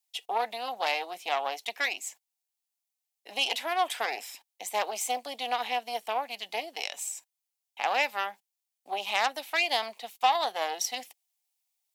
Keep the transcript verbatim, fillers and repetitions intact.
or do away with Yahweh's decrees. The eternal truth is that we simply do not have the authority to do this. However, we have the freedom to follow those who